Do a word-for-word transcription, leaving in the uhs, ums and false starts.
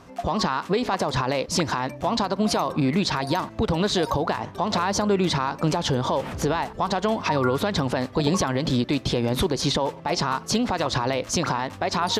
黄茶违法较茶类，性寒。黄茶的功效与绿茶一样，不同的是口感，黄茶相对绿茶更加醇厚。此外，黄茶中含有鞣酸成分，会影响人体对铁元素的吸收。白茶轻发酵茶类，性寒。白茶是